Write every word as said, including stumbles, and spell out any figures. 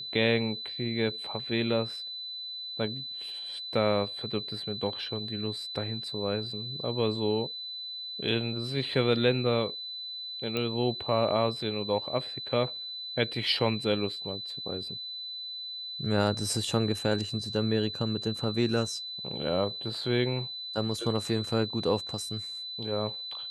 Gangkriege, Favelas, da, da verdirbt es mir doch schon die Lust, dahin zu reisen. Aber so in sichere Länder in Europa, Asien oder auch Afrika hätte ich schon sehr Lust, mal zu reisen. Ja, das ist schon gefährlich in Südamerika mit den Favelas. Ja, deswegen, Da muss man auf jeden Fall gut aufpassen. ja.